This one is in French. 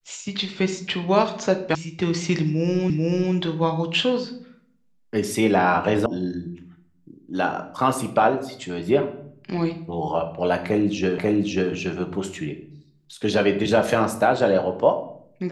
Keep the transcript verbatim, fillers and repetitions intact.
Si tu fais steward, ça te permet de visiter aussi le monde, monde, de voir autre chose. Et c'est la raison la principale, si tu veux dire, Oui. pour, euh, pour laquelle je, laquelle je, je veux postuler. Parce que j'avais déjà fait un stage à l'aéroport